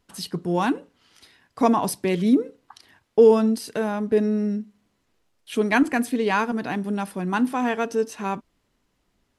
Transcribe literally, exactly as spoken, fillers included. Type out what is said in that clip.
geboren, komme aus Berlin und äh, bin schon ganz, ganz viele Jahre mit einem wundervollen Mann verheiratet, habe